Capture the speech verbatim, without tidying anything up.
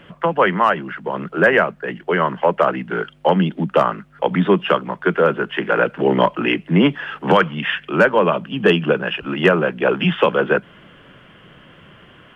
Tavaly májusban lejárt egy olyan határidő, ami után a bizottságnak kötelezettsége lett volna lépni, vagyis legalább ideiglenes jelleggel visszavezet